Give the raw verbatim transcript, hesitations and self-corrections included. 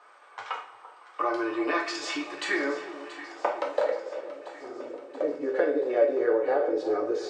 What I'm going to do next is heat the tube. You're kind of getting the idea here what happens now. This